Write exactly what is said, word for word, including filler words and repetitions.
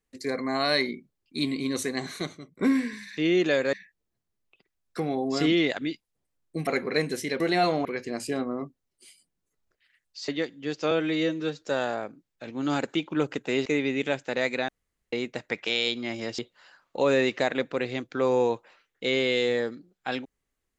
estudiar nada y, y, y no sé nada. Sí, la verdad, Como bueno, sí, a mí, un recurrente, sí, el problema como procrastinación, ¿no? sí, yo, yo he estado leyendo hasta algunos artículos que te dicen que dividir las tareas grandes en tareitas pequeñas y así, o dedicarle, por ejemplo, eh, algo